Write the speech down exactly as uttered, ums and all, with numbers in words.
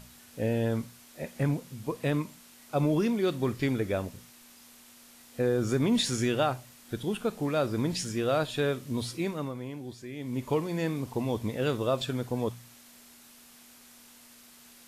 הם, הם אמורים להיות בולטים לגמרי. זה מין שזירה, פטרושקה כולה זה מין שזירה של נושאים עממיים רוסיים מכל מיני מקומות, מערב רב של מקומות.